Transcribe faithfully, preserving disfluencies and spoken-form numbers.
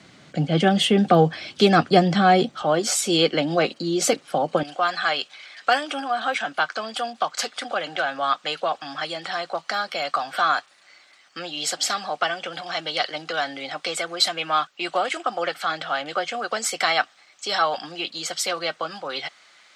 並且將宣布建立印太海事領域意識夥伴關係。拜登總統喺開場白當中駁斥中國領導人話美國唔係印太國家嘅講法。五月二十三號，拜登總統喺美日領導人聯合記者會上面話，如果中國武力犯台，美國將會軍事介入。之後五月二十四號嘅日本媒體